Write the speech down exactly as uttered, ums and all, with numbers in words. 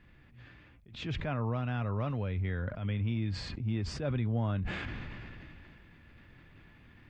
It's just kind of run out of runway here. I mean, he's he is seventy-one.